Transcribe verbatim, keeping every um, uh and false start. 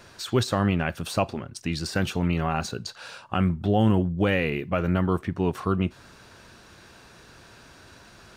Swiss Army knife of supplements, these essential amino acids. I'm blown away by the number of people who have heard me